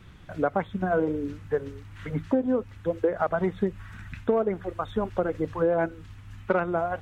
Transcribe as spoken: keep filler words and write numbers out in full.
la página del, del ministerio, donde aparece toda la información para que puedan trasladarse